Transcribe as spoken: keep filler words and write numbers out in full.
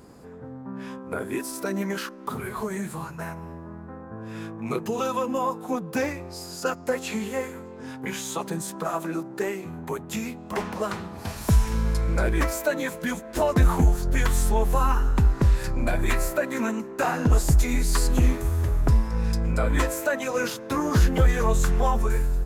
На відстані між кригою й вогнем ми пливемо кудись за течією, між сотень справ людей, подій, проблем. На відстані впівподиху, впівслова, на відстані ментальності снів, на відстані лиш дружньої розмови,